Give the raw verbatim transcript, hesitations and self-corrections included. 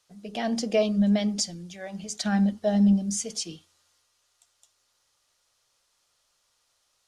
It began to gain momentum during his time at Birmingham City.